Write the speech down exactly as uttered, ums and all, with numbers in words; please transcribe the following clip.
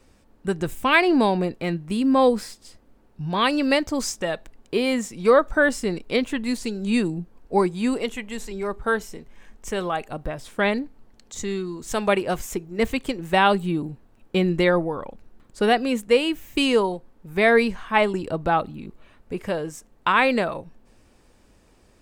the defining moment and the most monumental step is your person introducing you, or you introducing your person to like a best friend, to somebody of significant value in their world. So that means they feel very highly about you, because I know